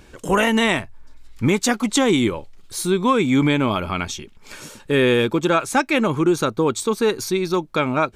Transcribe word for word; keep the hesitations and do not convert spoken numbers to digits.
これねめちゃくちゃいいよ。すごい夢のある話、えー、こちら鮭のふるさと千歳水族館が